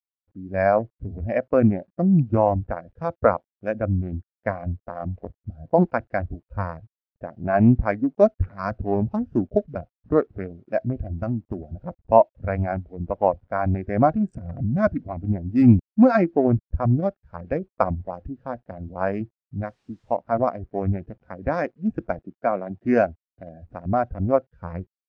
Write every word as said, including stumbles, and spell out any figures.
ปีแล้วถูกให้ Apple เนี่ยต้องยอมจ่ายค่าปรับและดำเนินการตามกฎหมายป้องกันการผูกขาดจากนั้นพายุก็ถาโถมเข้าสู่คุกแบบรวดเร็วและไม่ทันตั้งตัวนะครับเพราะรายงานผลประกอบการในไตรมาสที่สามน่าผิดหวังเป็นอย่างยิ่งเมื่อ iPhone ทำยอดขายได้ต่ำกว่าที่คาดการไว้นักวิเคราะห์คาดว่า iPhone เนี่ยจะขายได้ ยี่สิบแปดจุดเก้า ล้านเครื่องแต่สามารถทำยอดขาย